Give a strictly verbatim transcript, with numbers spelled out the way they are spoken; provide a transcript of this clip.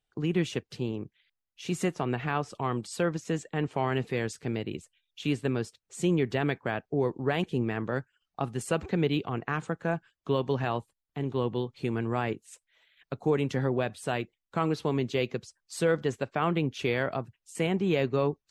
leadership team. She sits on the House Armed Services and Foreign Affairs committees. She is the most senior Democrat or ranking member of the Subcommittee on Africa, Global Health, and Global Human Rights. According to her website, Congresswoman Jacobs served as the founding chair of San Diego